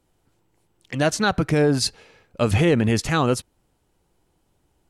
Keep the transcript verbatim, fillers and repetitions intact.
And that's not because of him and his talent. That's